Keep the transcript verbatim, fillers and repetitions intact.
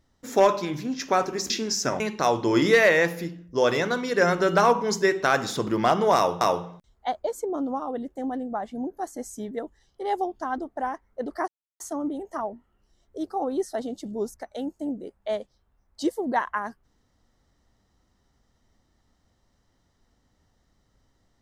Foque em vinte e quatro extinção ambiental do I E F, Lorena Miranda dá alguns detalhes sobre o manual. É, esse manual ele tem uma linguagem muito acessível, ele é voltado para educação ambiental. E com isso a gente busca entender, é, divulgar a